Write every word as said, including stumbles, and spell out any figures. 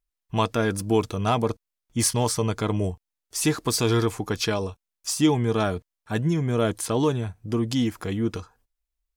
Мотает с борта на борт и с носа на корму. Всех пассажиров укачало. Все умирают. Одни умирают в салоне, другие в каютах.